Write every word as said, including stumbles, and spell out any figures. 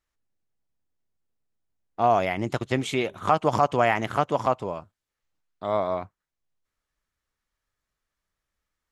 اه يعني انت كنت تمشي خطوه خطوه، يعني خطوه خطوه. اه اه.